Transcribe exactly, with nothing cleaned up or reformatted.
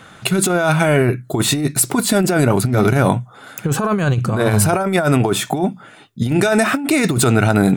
켜져야 할 곳이 스포츠 현장이라고 생각을 해요. 사람이 하니까. 네, 사람이 하는 것이고 인간의 한계에 도전을 하는